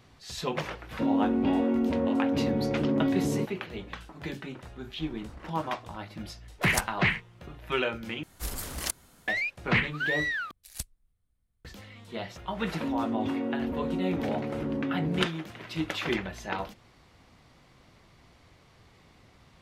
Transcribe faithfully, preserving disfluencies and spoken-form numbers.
Sub Primark items, and specifically we're going to be reviewing Primark items that are Flamingo. Flamingo. Yes, I went to Primark and I thought, you know what, I need to treat myself.